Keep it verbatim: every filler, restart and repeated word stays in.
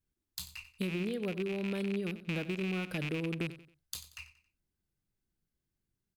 Ebinyeebwa biwooma nnyo nga birimu akadoodo.